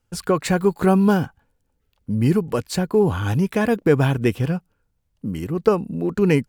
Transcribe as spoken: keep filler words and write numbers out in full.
यस कक्षाको क्रममा मेरो बच्चाको हानिकारक व्यवहार देखेर मेरो त मुटु नै